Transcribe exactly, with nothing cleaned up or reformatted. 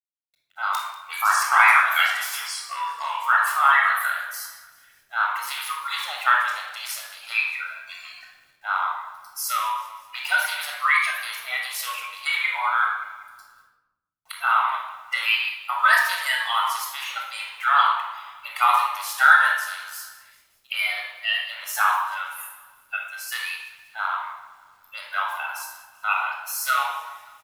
Um, if our prior offense is over a prior offense, because um, he was originally charged with indecent behavior. Um, so, because he was in breach of his antisocial behavior order, um, they arrested him on suspicion of being drunk and causing disturbances in in the south of, of the city, um, in Belfast. Uh, so,